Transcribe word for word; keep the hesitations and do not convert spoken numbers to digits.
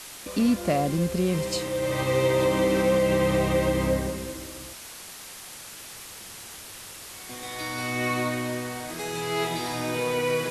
и Теа Дмитриевич.